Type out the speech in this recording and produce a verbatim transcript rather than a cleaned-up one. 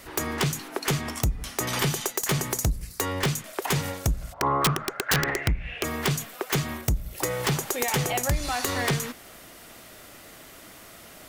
We got every mushroom.